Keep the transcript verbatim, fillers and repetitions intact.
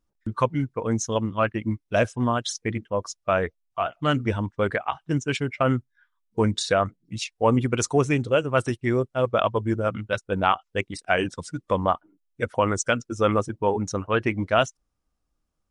Willkommen bei unserem heutigen Live-Format Spedi Talks bei Partnern. Wir haben Folge acht inzwischen schon und ja, ich freue mich über das große Interesse, was ich gehört habe, aber wir werden das dann nachträglich allen verfügbar machen. Wir freuen uns ganz besonders über unseren heutigen Gast.